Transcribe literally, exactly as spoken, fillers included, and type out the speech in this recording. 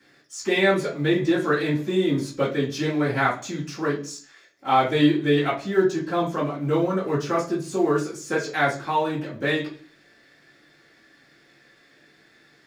Scams may differ in themes, but they generally have two traits. Uh, they, they appear to come from a known or trusted source, such as colleague, bank,